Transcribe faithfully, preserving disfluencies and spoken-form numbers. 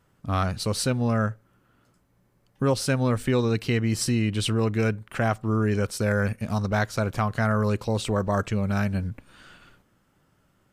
Uh, so similar, real similar feel to the K B C, just a real good craft brewery that's there on the backside of town, kind of really close to our bar two oh nine. And